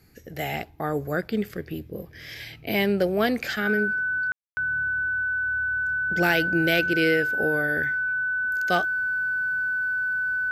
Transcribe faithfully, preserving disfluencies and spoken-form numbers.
that are working for people. And the one common like negative or thought